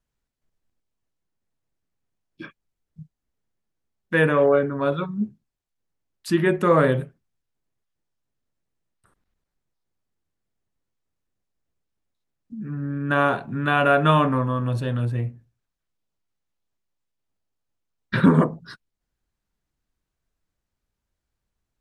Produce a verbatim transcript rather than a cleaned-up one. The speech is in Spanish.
Pero bueno, más o menos. Sigue todo a ver. Na, Nara, no, no, no, no sé, no sé.